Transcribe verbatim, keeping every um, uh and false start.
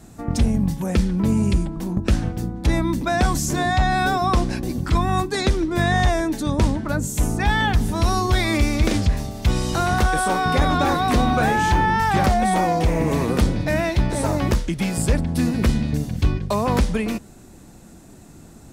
Tempo é amigo, o tempo é o céu e condimento pra ser feliz. Eu só quero dar-te um beijo de amor e dizer-te obrigado.